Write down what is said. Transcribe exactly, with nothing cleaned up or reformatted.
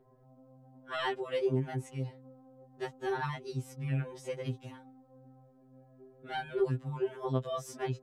Her bor det ingen mennesker. Dette er isbjørn Cedrica. Men Nordpolen holder på å smelte.